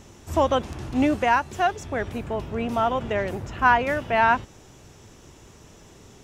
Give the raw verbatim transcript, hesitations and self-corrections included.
Sold new bathtubs where people remodeled their entire bath.